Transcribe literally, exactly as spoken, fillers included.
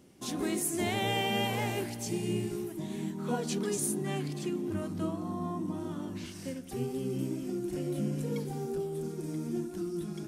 Хоч би не хотів, хоч би не хотів про дома ж терпіти.